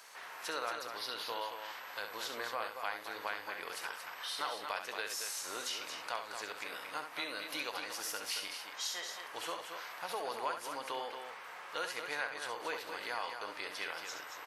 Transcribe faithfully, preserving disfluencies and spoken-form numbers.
这个卵子不是说，呃，不是没办法怀孕，就是怀孕会流产。那我们把这个实情告诉这个病人，那病人第一个反应是生气。是。我说，他说我卵子这么多，而且胚胎不错，为什么要跟别人借卵子？